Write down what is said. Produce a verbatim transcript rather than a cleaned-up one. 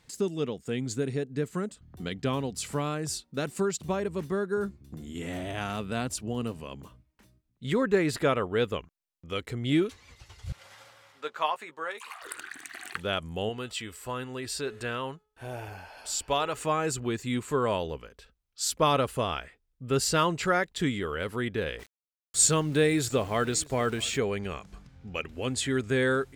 It's the little things that hit different. McDonald's fries, that first bite of a burger, yeah, that's one of them. Your day's got a rhythm. The commute, the coffee break, that moment you finally sit down. Spotify's with you for all of it. Spotify, the soundtrack to your everyday. Some days the hardest part is showing up, but once you're there,